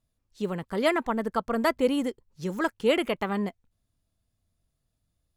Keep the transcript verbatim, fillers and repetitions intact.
இவன கல்யாணம் பண்ணதுக்கு அப்புறம் தான் தெரியுது எவ்ளோ கேடு கெட்டவன்னு.